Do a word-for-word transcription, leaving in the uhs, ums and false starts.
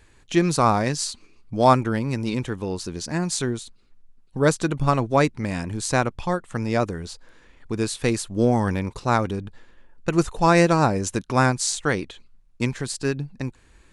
Jim's eyes, wandering in the intervals of his answers, rested upon a white man who sat apart from the others, with his face worn and clouded, but with quiet eyes that glanced straight, interested and